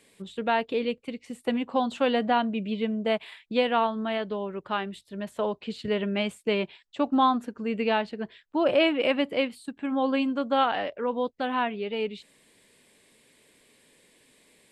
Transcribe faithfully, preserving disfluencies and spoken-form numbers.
Belki elektrik sistemini kontrol eden bir birimde yer almaya doğru kaymıştır. Mesela o kişilerin mesleği çok mantıklıydı gerçekten. Bu ev, evet, ev süpürme olayında da e, robotlar her yere erişiyor.